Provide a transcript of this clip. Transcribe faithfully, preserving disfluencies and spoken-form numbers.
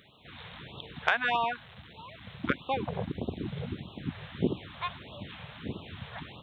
Hannah! Achtung!